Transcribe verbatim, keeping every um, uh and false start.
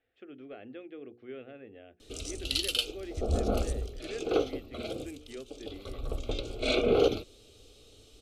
주로 누가 안정적으로 구현하느냐. 이게 또 미래 먼 거리기 때문에 그래서 이게 지금 모든 기업들이